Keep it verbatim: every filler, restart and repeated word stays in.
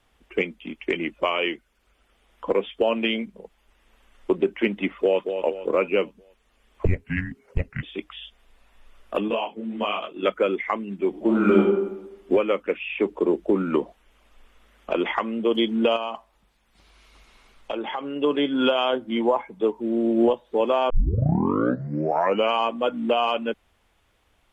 twenty twenty-five, corresponding with the twenty-fourth of Rajab fourteen forty-six. Allahumma lakal hamdu kullu wa lakal shukru kullu. Alhamdulillah. Alhamdulillahi wahdahu wa salatu ala man la